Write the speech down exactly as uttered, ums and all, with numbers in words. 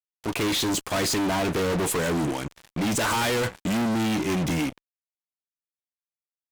Applications, pricing not available for everyone. Need to hire? You need Indeed.